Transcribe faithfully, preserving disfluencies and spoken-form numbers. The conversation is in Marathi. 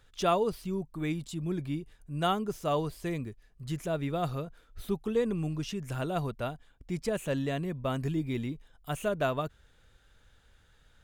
चाओ सिउ क्वेईची मुलगी नांग साओ सेंग, जिचा विवाह सुकलेनमुंगशी झाला होता, तिच्या सल्ल्याने बांधली गेली असा दावा